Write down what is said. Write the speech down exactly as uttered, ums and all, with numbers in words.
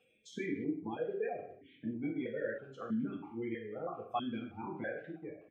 signaled by the devil. And many Americans are not really allowed to find out how bad it can get.